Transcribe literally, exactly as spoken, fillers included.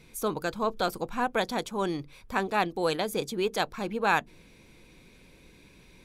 ส่งผลกระทบต่อสุขภาพประชาชนทั้งการป่วยและเสียชีวิตจากภัยพิบัติ